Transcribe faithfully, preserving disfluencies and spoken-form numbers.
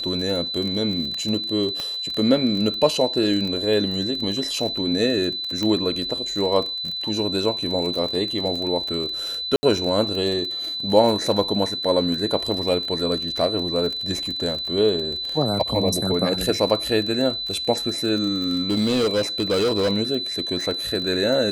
chantonner un peu, même tu ne peux tu peux même ne pas chanter une réelle musique, mais juste chantonner et jouer de la guitare, tu auras toujours des gens qui vont regarder, qui vont vouloir te, te rejoindre et bon, ça va commencer par la musique, après vous allez poser la guitare et vous allez discuter un peu et Voilà, apprendre à vous commencer à connaître et parler. ça va créer des liens. Et je pense que c'est le meilleur aspect d'ailleurs de la musique, c'est que ça crée des liens et